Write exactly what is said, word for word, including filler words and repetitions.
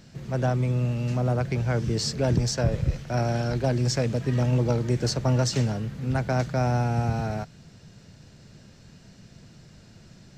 Madaming malalaking harvest galing sa uh, galing sa iba't ibang lugar dito sa Pangasinan. Nakaka